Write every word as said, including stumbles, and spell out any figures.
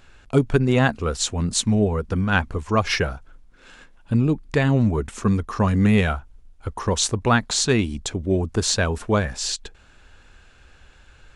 Open the atlas once more at the map of Russia and look downward from the Crimea across the Black Sea toward the southwest.